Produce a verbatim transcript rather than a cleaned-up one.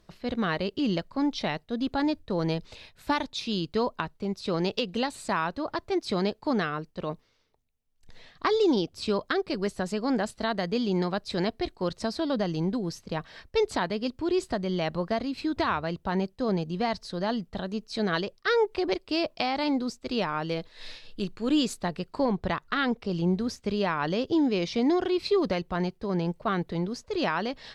affermare il concetto di panettone farcito, attenzione, e glassato, attenzione, con altro. All'inizio anche questa seconda strada dell'innovazione è percorsa solo dall'industria. Pensate che il purista dell'epoca rifiutava il panettone diverso dal tradizionale anche perché era industriale. Il purista che compra anche l'industriale invece non rifiuta il panettone in quanto industriale,